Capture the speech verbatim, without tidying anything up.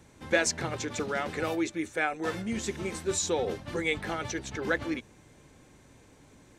Best concerts around can always be found where music meets the soul, bringing concerts directly to